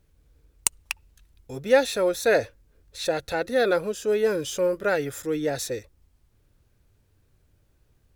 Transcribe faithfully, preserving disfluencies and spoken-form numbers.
Obi ahyɛ wo sɛ hyɛ atade a n'ahosuo yɛ nson bere a yɛforo yi ase.